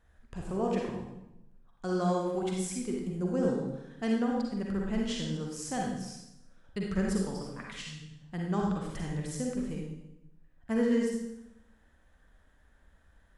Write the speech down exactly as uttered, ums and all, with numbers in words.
Pathological, a love which is seated in the will and not in the propensions of sense, in principles of action and not of tender sympathy. And it is